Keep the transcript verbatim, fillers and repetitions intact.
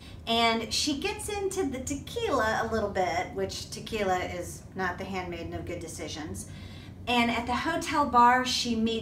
And she gets into the tequila a little bit, which tequila is not the handmaiden of good decisions. And at the hotel bar, she meets